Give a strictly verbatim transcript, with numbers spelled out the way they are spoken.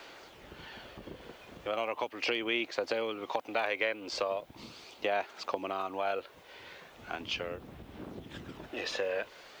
You have another couple of three weeks, I'd say we'll be cutting that again, so yeah, it's coming on well. And sure, it's uh,